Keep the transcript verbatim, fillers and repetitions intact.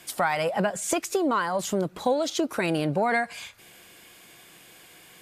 Friday, about sixty miles from the Polish-Ukrainian border.